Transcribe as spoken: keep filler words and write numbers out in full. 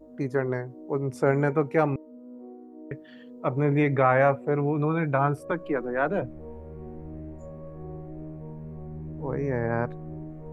Teacher ने, उन sir ने तो क्या अपने लिए गाया, फिर वो उन्होंने डांस तक किया था, याद है? वही है यार।